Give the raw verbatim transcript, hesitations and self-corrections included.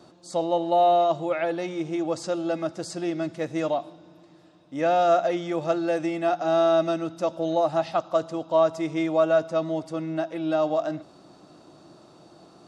صلى الله عليه وسلم تسليما كثيرا. يا أيها الذين آمنوا اتقوا الله حق تقاته ولا تموتن إلا وأنتم